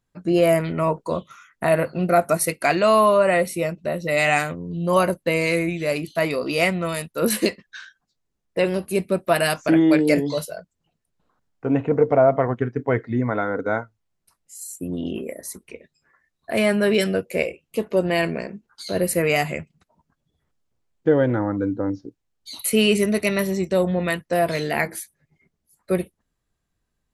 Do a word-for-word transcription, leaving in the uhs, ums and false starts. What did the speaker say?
bien loco. A ver, un rato hace calor, al siguiente hace gran norte y de ahí está lloviendo, entonces tengo que ir preparada para cualquier Sí, cosa. tenés que ir preparada para cualquier tipo de clima, la verdad. Sí, así que ahí ando viendo qué, qué ponerme para ese viaje. Qué buena onda entonces. Sí, siento que necesito un momento de relax, porque